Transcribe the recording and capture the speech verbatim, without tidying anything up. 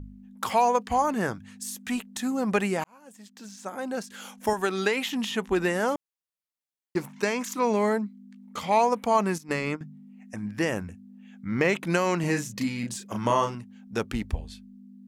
Call upon him. Speak to him. But he has. He's designed us for a relationship with him. Give thanks to the Lord. Call upon his name. And then make known his deeds among the peoples.